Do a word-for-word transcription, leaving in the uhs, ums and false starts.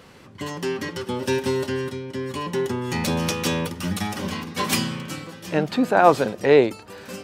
In two thousand eight,